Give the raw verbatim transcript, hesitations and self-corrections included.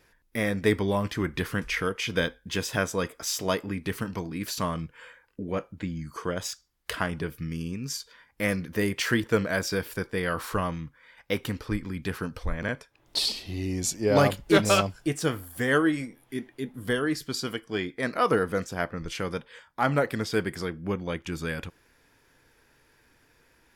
and they belong to a different church that just has like slightly different beliefs on what the Eucharist kind of means, and they treat them as if that they are from a completely different planet. Jeez, yeah. Like, it's, yeah. it's a very, it, it very specifically, and other events that happen in the show that I'm not going to say because I would like Josiah to...